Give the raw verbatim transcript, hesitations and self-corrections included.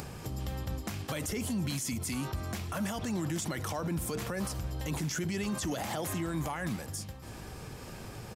By taking B C T, I'm helping reduce my carbon footprint and contributing to a healthier environment.